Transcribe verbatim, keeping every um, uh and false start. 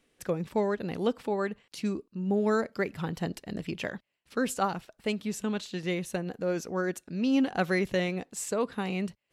going forward, and I look forward to more great content in the future. First off, thank you so much to Jason. Those words mean everything. So kind.